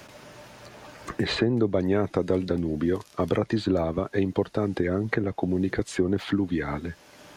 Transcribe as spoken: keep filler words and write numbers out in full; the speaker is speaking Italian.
Essendo bagnata dal Danubio, a Bratislava è importante anche la comunicazione fluviale.